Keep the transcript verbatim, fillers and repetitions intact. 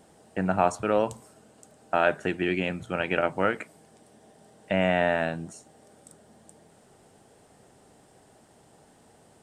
in the hospital. Uh, I play video games when I get off work. And